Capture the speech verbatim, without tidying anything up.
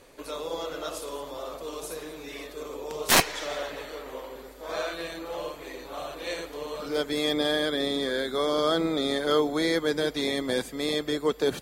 Zabineri egoni awi bedati methmi bikutif